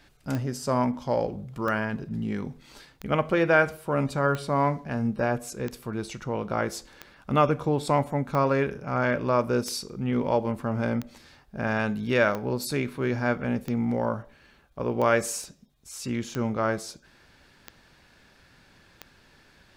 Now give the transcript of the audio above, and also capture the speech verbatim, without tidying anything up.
and his song called Brand New. You're gonna play that for an entire song, and that's it for this tutorial, guys. Another cool song from Khalid. I love this new album from him. And yeah, we'll see if we have anything more. Otherwise, see you soon, guys.